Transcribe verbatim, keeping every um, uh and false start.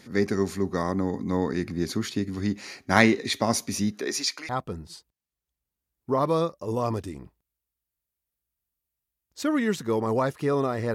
weder auf Lugano noch irgendwie sonst irgendwo hin. Nein, Spaß beiseite. Es ist happens. Rabah Alameddin. Several years ago, my wife Gail and I had